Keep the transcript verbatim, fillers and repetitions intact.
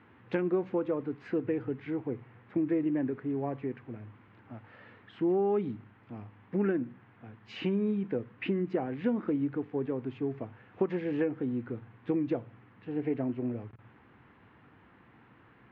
整个佛教的慈悲和智慧从这里面都可以挖掘出来啊。所以啊，不能啊轻易的评价任何一个佛教的修法，或者是任何一个宗教，这是非常重要的。